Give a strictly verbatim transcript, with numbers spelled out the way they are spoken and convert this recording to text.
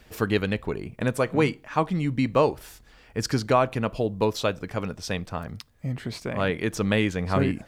forgive iniquity. And it's like, wait, how can you be both? It's because God can uphold both sides of the covenant at the same time. Interesting. Like, it's amazing how so he...